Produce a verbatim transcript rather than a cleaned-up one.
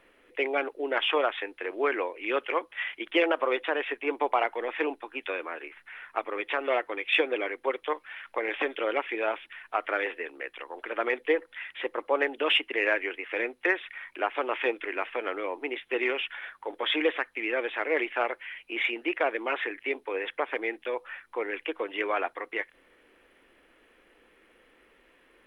tengan unas horas entre vuelo y otro y quieran aprovechar ese tiempo para conocer un poquito de Madrid, aprovechando la conexión del aeropuerto con el centro de la ciudad a través del metro. Concretamente, se proponen dos itinerarios diferentes, la zona centro y la zona nuevos ministerios, con posibles actividades a realizar, y se indica además el tiempo de desplazamiento con el que conlleva la propia